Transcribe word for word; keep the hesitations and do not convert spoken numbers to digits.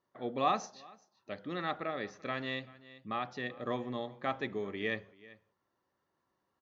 oblasť, tak tu na pravej strane máte rovno kategórie.